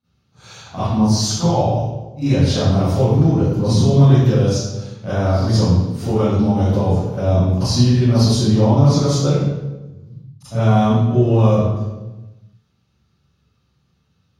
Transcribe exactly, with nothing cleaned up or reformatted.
att man ska erkänna det här folkmordet. Det var så man lyckades eh, liksom få väldigt många av eh, assyriernas och syrianernas röster. Eh, och